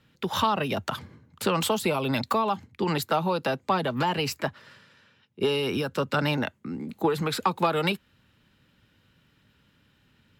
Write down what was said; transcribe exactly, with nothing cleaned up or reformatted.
harjata. Se on sosiaalinen kala, tunnistaa hoitajat paidan väristä. Ja, ja tota niin, kun esimerkiksi akvaarion